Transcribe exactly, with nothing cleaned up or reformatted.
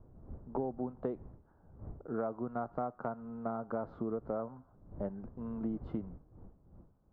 Goh Boon Teck, Ragunathar Kanagasuntheram, and Ng Li Chin.